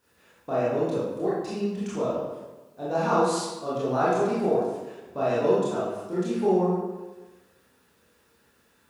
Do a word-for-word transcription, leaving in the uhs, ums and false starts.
by a vote of fourteen to twelve, and the House on July twenty-fourth by a vote of thirty-four